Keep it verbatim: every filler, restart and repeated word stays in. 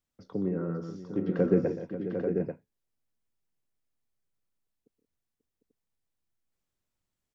Las comidas típicas de allá, típicas de allá.